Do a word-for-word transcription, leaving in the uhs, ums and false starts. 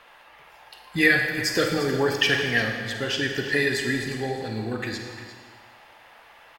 Yeah, it's definitely worth checking out, especially if the pay is reasonable and the work is